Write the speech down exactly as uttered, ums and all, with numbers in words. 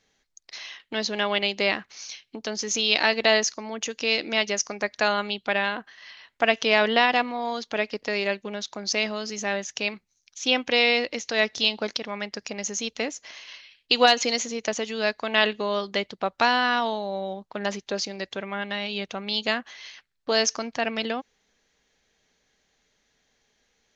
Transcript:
No es una buena idea. Entonces sí, agradezco mucho que me hayas contactado a mí para, para que habláramos, para que te diera algunos consejos y sabes que siempre estoy aquí en cualquier momento que necesites. Igual si necesitas ayuda con algo de tu papá o con la situación de tu hermana y de tu amiga, puedes contármelo.